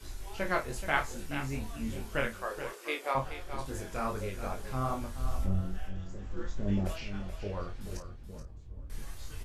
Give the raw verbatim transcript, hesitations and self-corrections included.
Check out Is Fast As Easy using credit card or PayPal. Just visit dial the gate dot com. Thank you so much for more.